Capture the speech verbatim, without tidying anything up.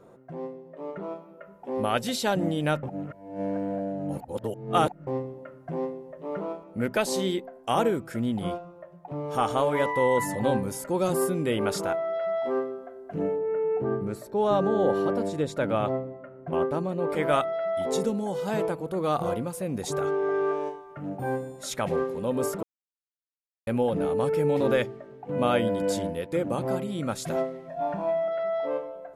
マジシャンになったことある。昔ある国に母親とその息子が住んでいました。息子はもう二十歳でしたが、頭の毛が一度も生えたことがありませんでした。しかもこの息子はもう怠け者で、毎日寝てばかりいました。